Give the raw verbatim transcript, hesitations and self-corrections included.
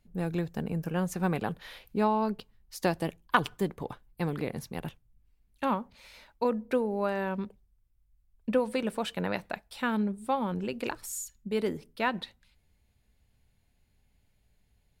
vi har glutenintolerans i familjen. Jag stöter alltid på emulgeringsmedel. Ja, och då, då ville forskarna veta, kan vanlig glass berikad